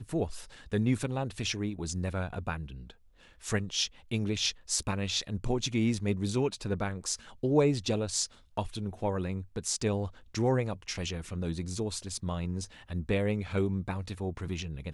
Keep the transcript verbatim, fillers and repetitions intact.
Fourth, the Newfoundland fishery was never abandoned. French, English, Spanish and Portuguese made resort to the banks, always jealous, often quarrelling, but still drawing up treasure from those exhaustless mines and bearing home bountiful provision against